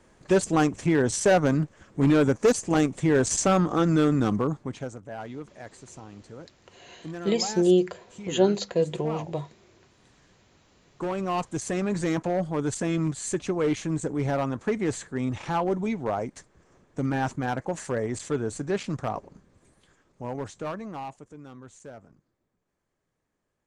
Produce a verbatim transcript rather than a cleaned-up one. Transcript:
This length here is seven. We know that this length here is some unknown number, which has a value of x assigned to it. And then our Лесник, женская дружба. Going off the same example or the same situations that we had on the previous screen, how would we write the mathematical phrase for this addition problem? Well, we're starting off with the number seven.